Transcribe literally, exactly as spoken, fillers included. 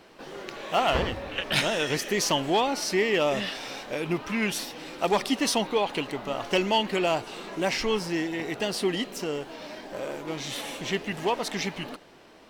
Ah oui, ouais, rester sans voix, c'est euh, euh, ne plus avoir quitté son corps quelque part, tellement que la, la chose est, est insolite. Euh, ben, j'ai plus de voix parce que j'ai plus de corps.